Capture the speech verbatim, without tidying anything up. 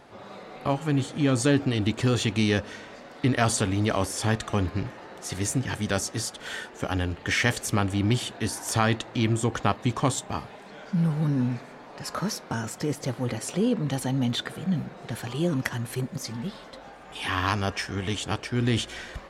Auch wenn ich eher selten in die Kirche gehe, in erster Linie aus Zeitgründen. Sie wissen ja, wie das ist. Für einen Geschäftsmann wie mich ist Zeit ebenso knapp wie kostbar. Nun, das Kostbarste ist ja wohl das Leben, das ein Mensch gewinnen oder verlieren kann, finden Sie nicht? Ja, natürlich, natürlich.